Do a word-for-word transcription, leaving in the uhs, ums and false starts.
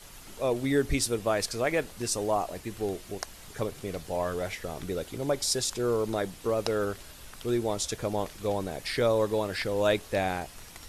a weird piece of advice, because I get this a lot. Like, people will come up to me at a bar or restaurant and be like, you know, my sister or my brother really wants to come on, go on that show or go on a show like that.